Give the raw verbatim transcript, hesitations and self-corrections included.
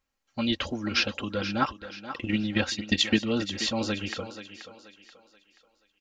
On y trouve le château d'Alnarp et l'université suédoise des sciences agricoles.